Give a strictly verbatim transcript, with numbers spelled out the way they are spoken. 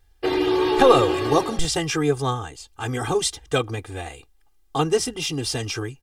Hello, and welcome to Century of Lies. I'm your host, Doug McVeigh. On this edition of Century,